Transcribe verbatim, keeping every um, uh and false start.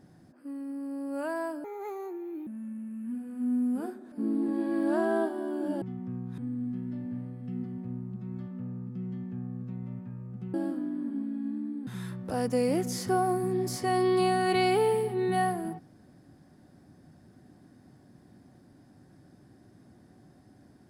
Падает солнце, не время.